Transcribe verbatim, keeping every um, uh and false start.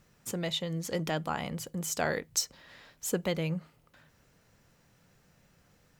submissions and deadlines and start submitting.